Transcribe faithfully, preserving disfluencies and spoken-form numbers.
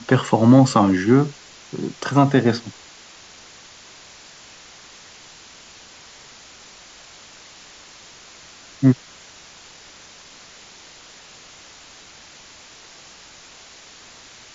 performance à un jeu euh, très intéressant. Mm.